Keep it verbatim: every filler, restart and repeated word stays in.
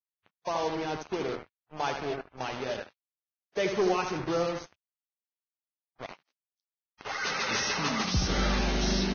Follow me on Twitter, Michael Mayetta. Thanks for watching, bros.